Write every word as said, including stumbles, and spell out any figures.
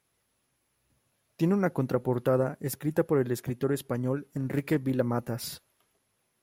Tiene una contraportada escrita por el escritor español Enrique Vila-Matas.